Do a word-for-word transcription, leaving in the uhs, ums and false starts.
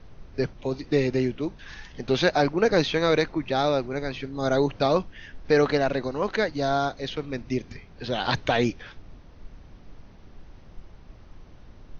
de, de, de YouTube. Entonces, alguna canción habré escuchado, alguna canción me habrá gustado, pero que la reconozca, ya eso es mentirte. O sea, hasta ahí.